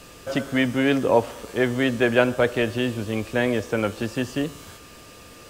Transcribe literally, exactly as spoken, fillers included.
rebuild of every Debian packages using Clang instead of G C C.